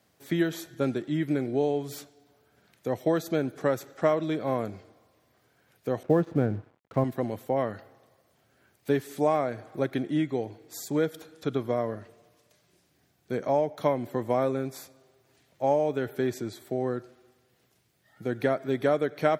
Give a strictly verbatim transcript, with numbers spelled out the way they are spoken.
fierce than the evening wolves. Their horsemen press proudly on. Their horsemen come from afar. They fly like an eagle, swift to devour. They all come for violence, all their faces forward. They gather captives